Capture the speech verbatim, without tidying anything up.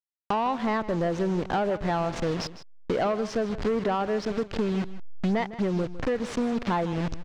All happened as in the other palaces. The eldest of the three daughters of the king met him with courtesy and kindness,